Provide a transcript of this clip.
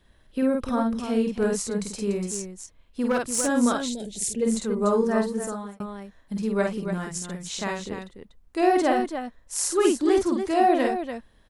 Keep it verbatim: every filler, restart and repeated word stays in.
Hereupon Kay burst into tears. He wept so much that a splinter rolled out of his eye, and he recognized her and shouted, "Gerda! Sweet little Gerda!